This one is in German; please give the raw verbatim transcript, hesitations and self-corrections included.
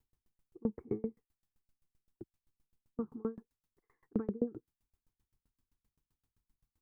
Okay, mach mal. Bei dem